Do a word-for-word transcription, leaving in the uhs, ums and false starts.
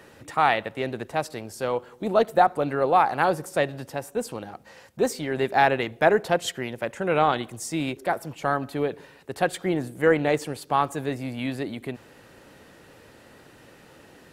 tied at the end of the testing, so we liked that blender a lot, and I was excited to test this one out. This year they've added a better touchscreen. If I turn it on, you can see it's got some charm to it. The touchscreen is very nice and responsive as you use it. You can